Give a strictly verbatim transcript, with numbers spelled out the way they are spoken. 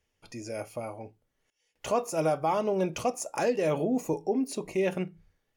diese Erfahrung. Trotz aller Warnungen, trotz all der Rufe umzukehren,